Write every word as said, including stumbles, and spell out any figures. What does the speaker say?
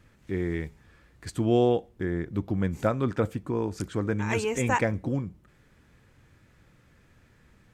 eh, que estuvo eh, documentando el tráfico sexual de niños en Cancún.